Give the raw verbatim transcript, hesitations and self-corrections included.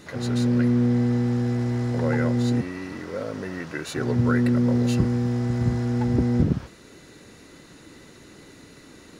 consistently. Although you don't see, uh, maybe you do see a little break in the bubbles.